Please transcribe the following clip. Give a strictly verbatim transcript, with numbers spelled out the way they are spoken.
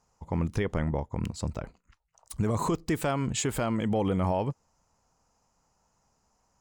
bakom, eller tre poäng bakom, något sånt där. Det var sjuttiofem tjugofem i bollinnehav.